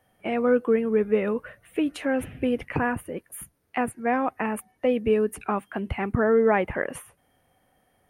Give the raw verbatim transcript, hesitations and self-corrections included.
"Evergreen Review" features beat classics, as well as debuts of contemporary writers.